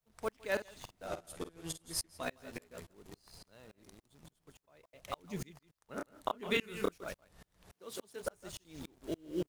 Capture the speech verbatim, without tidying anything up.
O podcast está disponível nos principais agregadores, né? Inclusive no Spotify é áudio e vídeo, né? Áudio e vídeo no Spotify. Então, se você está assistindo ou